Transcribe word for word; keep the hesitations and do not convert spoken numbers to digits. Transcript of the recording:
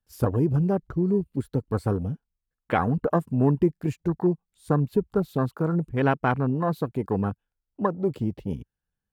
सबैभन्दा ठुलो पुस्तक पसलमा "काउन्ट अफ मोन्टे क्रिस्टो" को संक्षिप्त संस्करण फेला पार्न नसकेकोमा म दुखी थिएँ।